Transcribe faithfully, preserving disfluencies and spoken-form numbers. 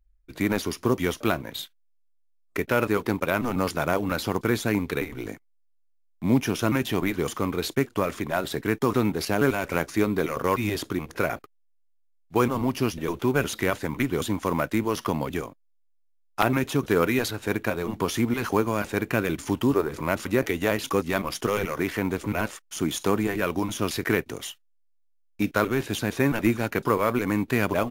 Tiene sus propios planes. Que tarde o temprano nos dará una sorpresa increíble. Muchos han hecho vídeos con respecto al final secreto donde sale la atracción del horror y Springtrap. Bueno, muchos youtubers que hacen vídeos informativos como yo han hecho teorías acerca de un posible juego acerca del futuro de F NAF, ya que ya Scott ya mostró el origen de F NAF, su historia y algunos secretos. Y tal vez esa escena diga que probablemente habrá